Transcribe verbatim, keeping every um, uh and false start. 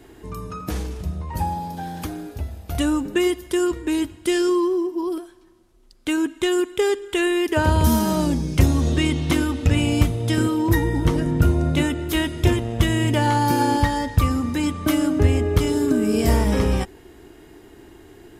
Doobie doobie doo, doo doo doo doo da. Doobie doobie doo, doo doo doo doo da. Doobie doobie doo, yeah.